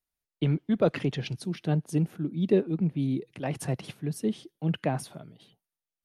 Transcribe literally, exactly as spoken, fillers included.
Im überkritischen Zustand sind Fluide irgendwie gleichzeitig flüssig und gasförmig.